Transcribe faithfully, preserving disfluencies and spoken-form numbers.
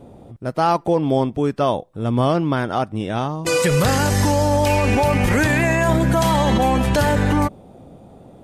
ละตาโกนมอนปุยเต้าละเมินมันอัดเหนียวจะมาโกนมอนเรียงก็มอนตะก